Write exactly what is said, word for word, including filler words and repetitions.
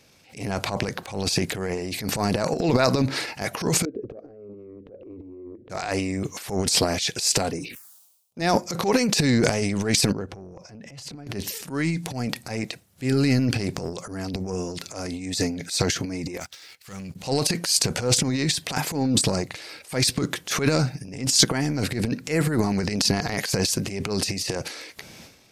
in a public policy career. You can find out all about them at crawford.anu.edu.au forward slash study. Now, according to a recent report, an estimated three point eight billion people around the world are using social media. From politics to personal use, platforms like Facebook, Twitter, and Instagram have given everyone with internet access the ability to